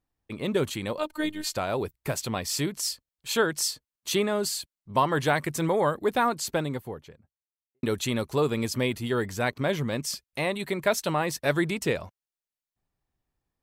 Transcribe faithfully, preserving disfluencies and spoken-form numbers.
Indochino, upgrade your style with customized suits, shirts, chinos, bomber jackets, and more without spending a fortune. Indochino clothing is made to your exact measurements, and you can customize every detail.